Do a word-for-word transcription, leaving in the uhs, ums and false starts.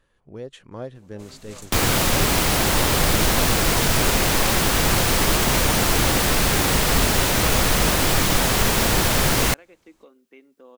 which might have been mistaken for... Estoy contento